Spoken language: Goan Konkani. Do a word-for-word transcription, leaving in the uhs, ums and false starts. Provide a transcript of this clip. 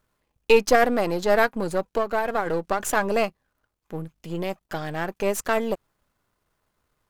एच. आर. मॅनेजराक म्हजो पगार वाडोवपाक सांगलें पूण तिणें कानार केंस काडले.